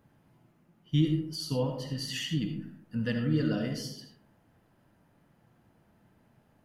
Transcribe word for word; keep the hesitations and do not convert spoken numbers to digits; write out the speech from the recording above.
He sought his sheep, and then realized